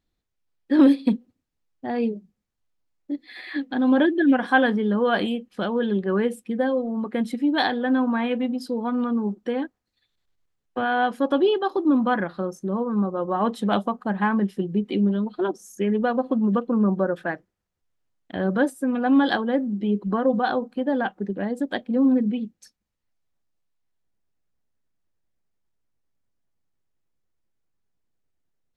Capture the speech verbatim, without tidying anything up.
تمام. ايوه. انا مريت بالمرحله دي اللي هو ايه في اول الجواز كده، وما كانش فيه بقى الا انا ومعايا بيبي صغنن وبتاع. ف... فطبيعي باخد من بره خلاص، اللي هو ما ب- بقعدش بقى افكر هعمل في البيت ايه من خلاص، يعني بقى باخد باكل من بره فعلا. آه، بس م- لما الاولاد بيكبروا بقى وكده لا، بتبقى عايزه تاكليهم من البيت.